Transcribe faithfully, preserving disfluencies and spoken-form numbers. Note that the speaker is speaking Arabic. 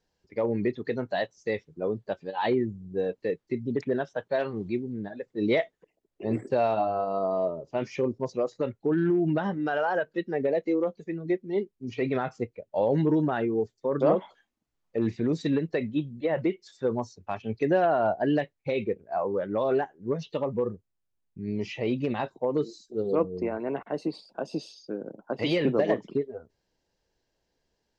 تكون بيت وكده انت عايز تسافر، لو انت في- عايز ت- تبني بيت لنفسك فعلا وتجيبه من الالف للياء، انت فاهم الشغل في مصر اصلا كله مهما بقى لفيت مجالات ايه ورحت فين وجيت منين مش هيجي معاك سكه، عمره ما هيوفر لك صح. الفلوس اللي انت تجيب بيها بيت في مصر. فعشان كده قال لك هاجر، او اللي هو لا روح اشتغل بره، مش هيجي معاك خالص. بالظبط، آه، يعني انا حاسس حاسس هي حاسس كده البلد برضو. كده.